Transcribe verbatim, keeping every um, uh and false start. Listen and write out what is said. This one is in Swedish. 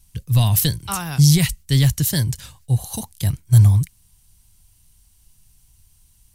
var fint. Ah, ja. Jätte, jättefint. Och chocken när någon